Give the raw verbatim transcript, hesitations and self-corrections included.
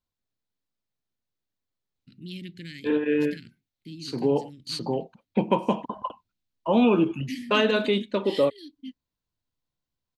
見えるくらい来たっていう、えー、すごすご青森っていっかいだけ行ったことある。